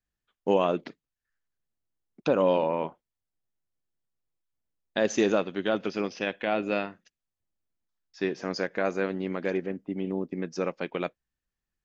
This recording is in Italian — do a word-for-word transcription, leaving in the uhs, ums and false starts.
o altro. Però, eh sì, esatto, più che altro se non sei a casa, sì, se non sei a casa e ogni magari venti minuti, mezz'ora fai quella